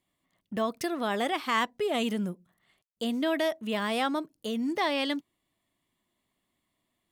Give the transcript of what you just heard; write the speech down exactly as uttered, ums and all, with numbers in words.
doctor വളരെ happy ആയിരുന്നു, എന്നോട് വ്യായാമം എന്തായാലും